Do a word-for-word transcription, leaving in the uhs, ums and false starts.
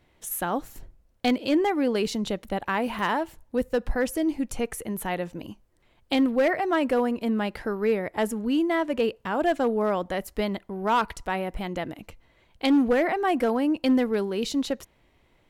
self and in the relationship that I have with the person who ticks inside of me. And where am I going in my career as we navigate out of a world that's been rocked by a pandemic? And where am I going in the relationships